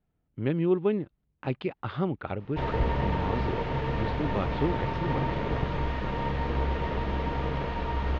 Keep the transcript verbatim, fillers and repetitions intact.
مےٚ میوٗل وۅنۍ اکہِ اہم کارٕبٲرۍ خٲطرٕ معاوضہٕ یُس مےٚ باسیوو گژھِ نہٕ منظور۔